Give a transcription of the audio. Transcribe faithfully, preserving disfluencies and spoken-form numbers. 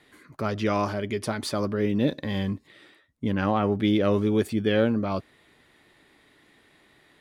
I'm glad y'all had a good time celebrating it. And, you know, I will be, I will be with you there in about